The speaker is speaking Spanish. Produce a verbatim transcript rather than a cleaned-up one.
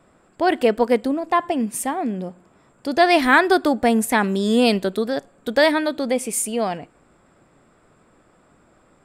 ¿Por qué? Porque tú no estás pensando. Tú estás dejando tu pensamiento, tú, tú estás dejando tus decisiones.